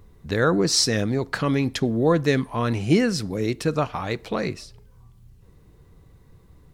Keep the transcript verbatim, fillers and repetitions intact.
there was Samuel coming toward them on his way to the high place.